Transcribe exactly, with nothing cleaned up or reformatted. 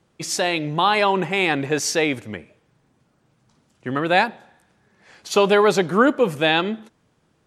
He's saying, my own hand has saved me. Do you remember that? So there was a group of them